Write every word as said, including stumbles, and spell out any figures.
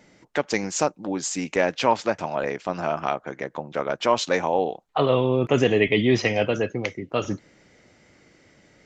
急症室護士嘅 Josh 咧，同我哋分享下佢嘅工作㗎。Josh 你好 ，Hello， 多謝你哋嘅邀請啊，多謝 Timothy，多謝。